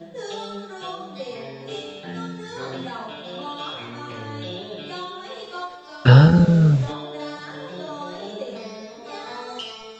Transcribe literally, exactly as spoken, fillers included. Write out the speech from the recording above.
Tương đương điều kiện có nước dầu có ai nói con à.